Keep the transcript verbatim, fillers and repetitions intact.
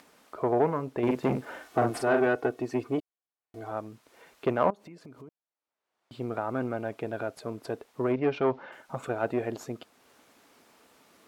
Corona und Dating waren zwei Wörter, die sich nicht haben. Genau aus diesen Gründen ich im Rahmen meiner Generation Z Radioshow auf Radio Helsinki